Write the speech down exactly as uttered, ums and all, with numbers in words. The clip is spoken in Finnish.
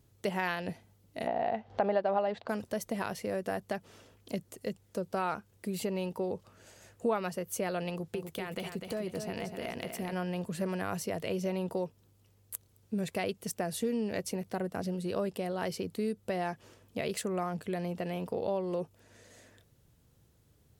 tehdään, tai millä tavalla just kannattaisi tehdä asioita, että et, et, tota, kyllä se niinku huomasi, että siellä on niinku pitkään, pitkään tehty, tehty töitä sen eteen, eteen. Että sehän on niinku semmoinen asia, että ei se niinku myöskään itsestään synny, että sinne tarvitaan semmoisia oikeanlaisia tyyppejä, ja Iksulla on kyllä niitä niinku ollut